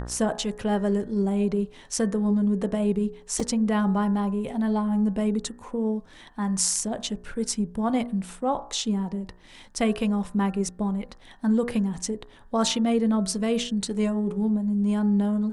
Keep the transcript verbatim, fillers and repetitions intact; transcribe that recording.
"Such a clever little lady," said the woman with the baby, sitting down by Maggie and allowing the baby to crawl. "And such a pretty bonnet and frock," she added, taking off Maggie's bonnet and looking at it while she made an observation to the old woman in the unknown